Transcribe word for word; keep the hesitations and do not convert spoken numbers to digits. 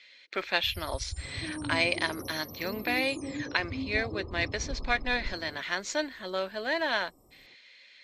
professionals. I am Anne Ljungberg. I'm here with my business partner, Helena Hansen. Hello, Helena.